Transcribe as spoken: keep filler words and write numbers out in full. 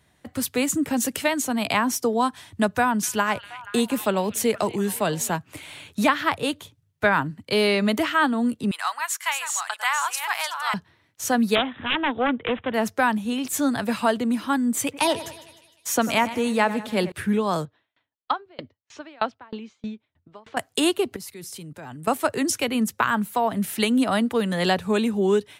På spidsen, konsekvenserne er store, når børns leg ikke får lov til at udfolde sig. Jeg har ikke børn, øh, men det har nogen i min omgangskreds, og der er også forældre, som ja, render rundt efter deres børn hele tiden og vil holde dem i hånden til alt, som er det, jeg vil kalde pyldret. Omvendt, så vil jeg også bare lige sige, hvorfor ikke beskytte sine børn? Hvorfor ønsker det, at ens barn får en flænge i øjenbrynet eller et hul i hovedet?